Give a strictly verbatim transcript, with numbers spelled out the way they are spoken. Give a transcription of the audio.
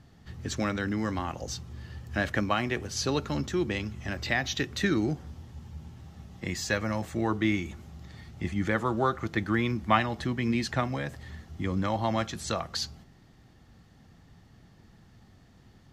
It's one of their newer models. And I've combined it with silicone tubing and attached it to a seven oh four B. If you've ever worked with the green vinyl tubing these come with, you'll know how much it sucks.